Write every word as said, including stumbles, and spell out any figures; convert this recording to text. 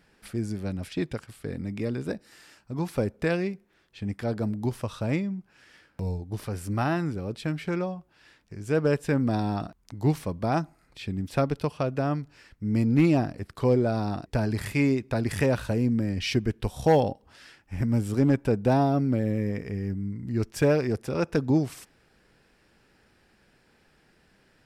הפיזי והנפשי, תכף נגיע לזה. הגוף האתרי, שנקרא גם גוף החיים, או גוף הזמן, זה עוד שם שלו. זה בעצם הגוף הבא שנמצא בתוך האדם, מניע את כל התהליכי, תהליכי החיים שבתוכו, מזרים את הדם, יוצר, יוצר את הגוף.